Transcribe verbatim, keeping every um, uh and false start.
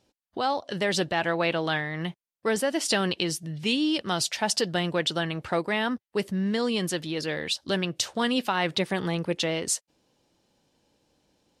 Well, there's a better way to learn. Rosetta Stone is the most trusted language learning program with millions of users learning twenty-five different languages.